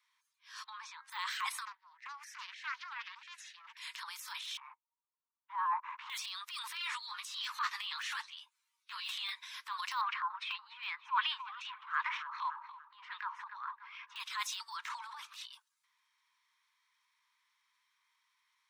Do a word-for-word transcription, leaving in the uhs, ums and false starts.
我们想在孩子五周岁上幼儿园之前成为钻石。然而，事情并非如我们计划的那样顺利。有一天，当我照常去医院做例行检查的时候，医生告诉我，检查结果出了问题。